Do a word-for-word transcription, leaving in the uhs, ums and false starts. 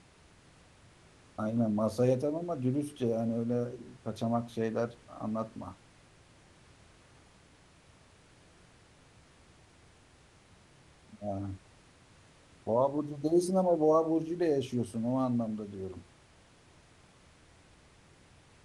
Aynen masaya tam ama dürüstçe yani öyle kaçamak şeyler anlatma. Ha. Boğa burcu değilsin ama boğa burcuyla yaşıyorsun o anlamda diyorum.